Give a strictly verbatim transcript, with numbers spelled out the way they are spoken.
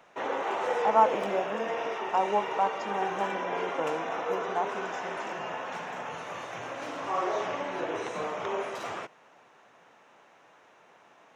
About eleven, I walked back to my home in Maybury because nothing seemed to happen.